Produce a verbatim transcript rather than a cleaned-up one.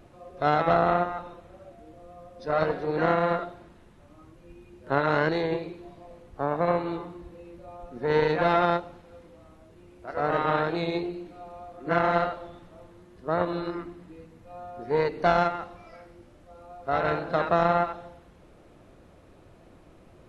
Papa Sarjuna Tani Aham Veda Sarvani Na Tvam Veta Parantapa